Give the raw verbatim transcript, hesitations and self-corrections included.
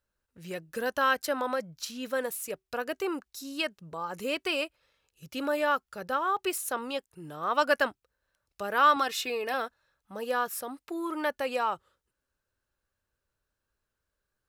व्यग्रता च मम जीवनस्य प्रगतिं कियत् बाधेते इति मया कदापि सम्यक् नावगतम्। परामर्शेण मया सम्पूर्णतया